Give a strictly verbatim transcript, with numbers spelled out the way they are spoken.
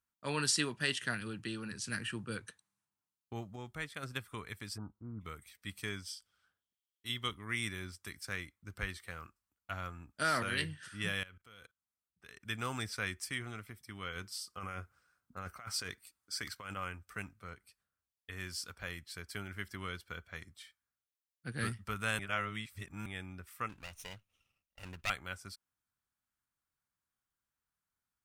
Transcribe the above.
I want to see what page count it would be when it's an actual book. Well, well, page count is difficult if it's an ebook because ebook readers dictate the page count. Um, oh, so, really? Yeah, yeah. But they, they normally say two hundred fifty words on a on a classic six by nine print book is a page, so two hundred fifty words per page. Okay. But, but then there are written in the front matter and the back matter.